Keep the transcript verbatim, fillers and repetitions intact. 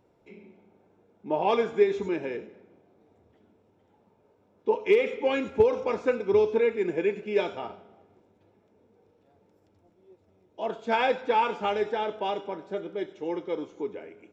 माहौल इस देश में है तो आठ पॉइंट चार परसेंट ग्रोथ रेट इनहेरिट किया था और शायद चार साढ़े चार पार परसेंट पे छोड़कर उसको जाएगी।